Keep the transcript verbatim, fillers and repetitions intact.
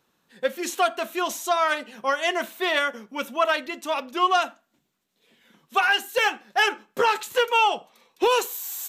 If you start to feel sorry or interfere with what I did to Abdullah, va ser el próximo. Hus!